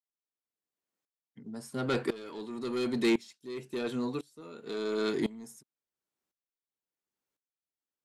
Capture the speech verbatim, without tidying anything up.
Mesela bak e, olur da böyle bir değişikliğe ihtiyacın olursa e, Invincible